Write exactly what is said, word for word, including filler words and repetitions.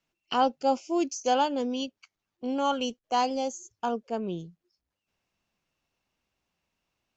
Al que fuig de l'enemic, no li talles el camí.